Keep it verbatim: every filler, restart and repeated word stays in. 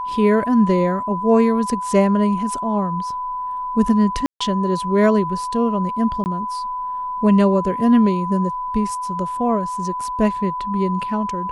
Here and there a warrior was examining his arms, with an attention that is rarely bestowed on the implements, when no other enemy than the beasts of the forest is expected to be encountered.